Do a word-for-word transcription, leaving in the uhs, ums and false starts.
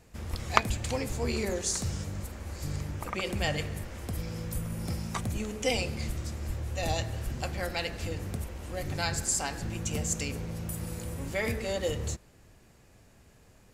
After twenty-four years of being a medic, you would think that a paramedic could recognize the signs of P T S D. We're very good at